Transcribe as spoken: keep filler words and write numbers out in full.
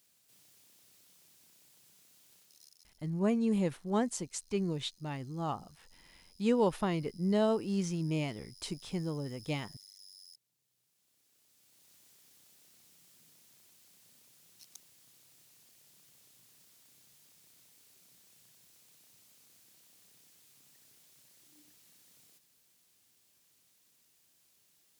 And when you have once extinguished my love, you will find it no easy matter to kindle it again.